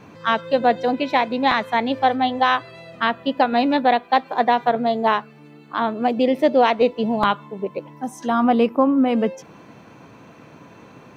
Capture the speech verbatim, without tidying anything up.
आपके बच्चों की शादी में आसानी फरमाएंगा, आपकी कमाई में बरकत अदा फरमाएंगा। मैं दिल से दुआ देती हूँ आपको बेटे। अस्सलाम वालेकुम। मैं बच्चे